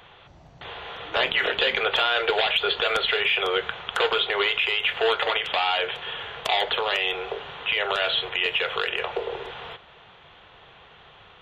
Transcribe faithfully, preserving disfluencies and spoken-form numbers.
Thank you for taking the time to watch this demonstration of the Cobra's new H H four twenty-five all-terrain G M R S and V H F radio.